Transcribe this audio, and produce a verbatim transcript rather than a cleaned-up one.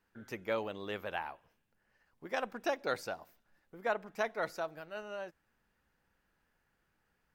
to go and live it out. We got to protect ourselves. We've got to protect ourselves and go, no, no, no.